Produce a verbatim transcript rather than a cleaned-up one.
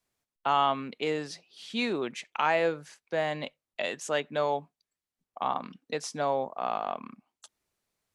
um, is huge. I've been it's like no, um, it's no, um